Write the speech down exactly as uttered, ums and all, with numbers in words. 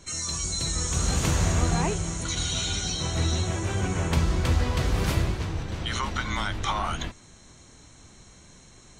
Alright. You've opened my pod.